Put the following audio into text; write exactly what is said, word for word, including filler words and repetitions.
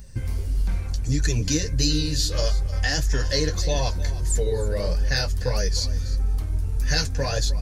You can get these uh, after eight o'clock for uh, half price. Half price.